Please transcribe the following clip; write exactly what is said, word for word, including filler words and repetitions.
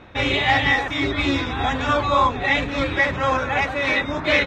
N S D P mendukung tanki petrol S E Bukit.